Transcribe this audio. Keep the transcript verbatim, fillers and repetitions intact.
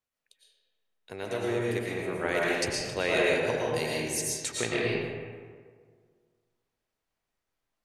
Another way of giving variety to play of a helpmate is twinning.